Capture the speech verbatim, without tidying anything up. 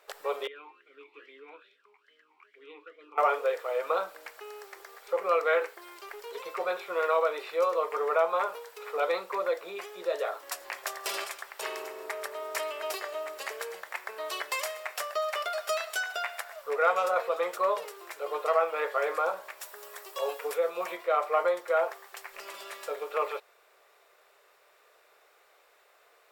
Bon dia, amics i amigues, oients d'aquest una banda F M. Soc l'Albert i aquí comença una nova edició del programa Flamenco d'aquí i d'allà. Programa de flamenco de Contrabanda F M, on posem música flamenca de tots els